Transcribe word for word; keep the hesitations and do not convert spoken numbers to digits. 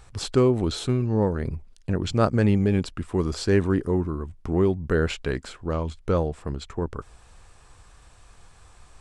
The stove was soon roaring, and it was not many minutes before the savory odor of broiled bear steaks roused Belle from his torpor.